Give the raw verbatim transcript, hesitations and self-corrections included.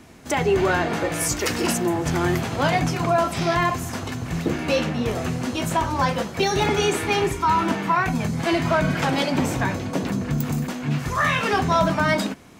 Steady work, but strictly small time. One or two worlds collapse, big deal. You get something like a billion of these things falling apart, and Infinity Corp would come in and just start grabbing up all the mines.